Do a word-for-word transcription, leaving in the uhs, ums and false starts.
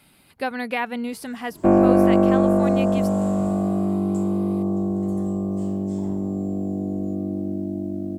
Governor Gavin Newsom has proposed that California gives